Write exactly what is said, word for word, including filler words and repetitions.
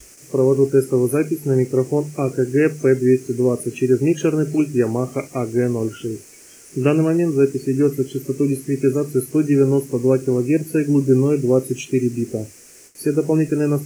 Провожу тестовую запись на микрофон а ка гэ пэ двести двадцать через микшерный пульт Yamaha а гэ ноль шесть. В данный момент запись ведется частотой дискретизации сто девяносто два килогерца и глубиной двадцать четыре бита. Все дополнительные настройки